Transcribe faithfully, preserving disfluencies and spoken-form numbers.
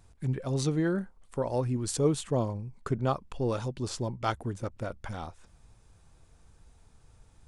and Elzevir, for all he was so strong, could not pull a helpless lump backwards up that path.